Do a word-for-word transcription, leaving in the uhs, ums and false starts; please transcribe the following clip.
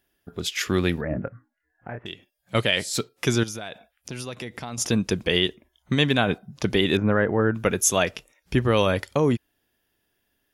was truly random. I see. Okay, because so, there's that, there's like a constant debate. Maybe not a debate isn't the right word, but it's like people are like, oh,